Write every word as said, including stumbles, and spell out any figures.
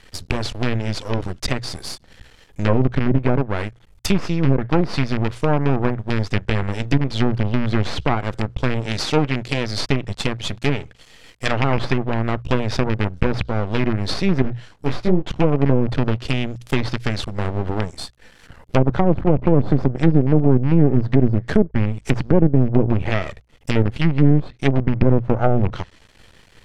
His best win is over Texas. No, the committee got it right. T C U had a great season with far more ranked wins than Bama and didn't deserve to lose their spot after playing a surging Kansas State in the championship game. And Ohio State, while not playing some of their best ball later in the season, was still twelve and oh until they came face-to-face with my Wolverines. While the college football playoff system isn't nowhere near as good as it could be, it's better than what we had. And in a few years, it will be better for all of us.